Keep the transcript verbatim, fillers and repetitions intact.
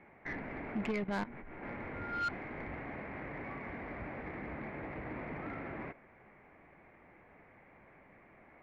give up.